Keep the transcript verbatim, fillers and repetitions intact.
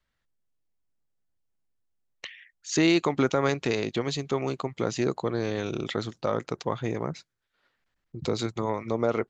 Sí, completamente. Yo me siento muy complacido con el resultado del tatuaje y demás. Entonces no, no me arrepiento.